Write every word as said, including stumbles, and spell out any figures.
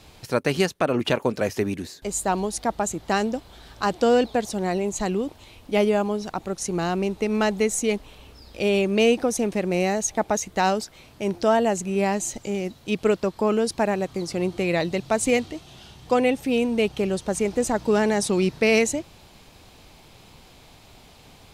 Estrategias para luchar contra este virus. Estamos capacitando a todo el personal en salud. Ya llevamos aproximadamente más de cien eh, médicos y enfermeras capacitados en todas las guías eh, y protocolos para la atención integral del paciente, con el fin de que los pacientes acudan a su I P S